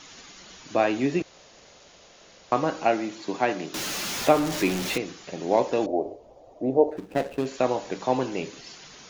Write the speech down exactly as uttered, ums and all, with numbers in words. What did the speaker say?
By using Muhammad Arif Suhaimi, Thum Ping Chin, and Walter Woon, we hope to capture some of the common names.